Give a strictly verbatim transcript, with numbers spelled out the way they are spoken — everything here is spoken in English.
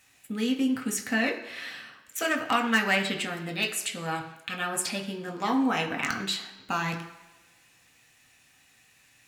Leaving Cusco, sort of on my way to join the next tour, and I was taking the long way round by